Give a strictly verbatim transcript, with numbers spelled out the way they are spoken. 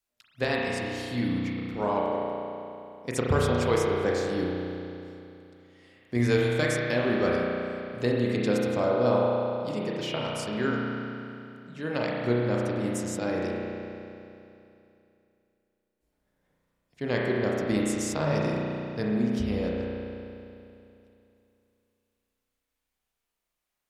That is a huge problem. It's a personal choice that affects you. Because if it affects everybody, then you can justify, well, you didn't get the shot, so you're, you're not good enough to be in society. If you're not good enough to be in society, then we can